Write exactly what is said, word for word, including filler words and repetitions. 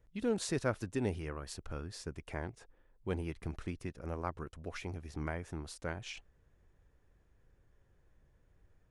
"You don't sit after dinner here, I suppose," said the Count, when he had completed an elaborate washing of his mouth and moustache.